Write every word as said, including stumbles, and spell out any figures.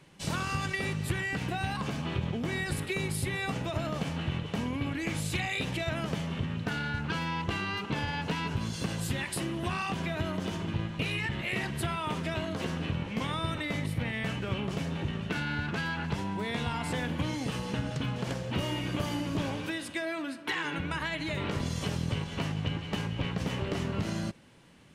Honey dripper, whiskey shipper, booty shaker, sexy walker, in and talker, money spender. Well, I said boom, boom, boom, boom, this girl is dynamite, yeah.